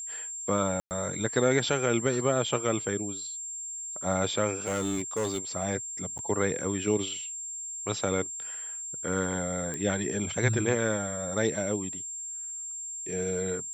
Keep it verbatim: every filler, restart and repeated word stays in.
ف لكن اجي اشغل الباقي بقى، اشغل فيروز، اشغل كاظم ساعات لما اكون رايق قوي، جورج مثلا. آه يعني الحاجات اللي هي رايقه قوي دي. آه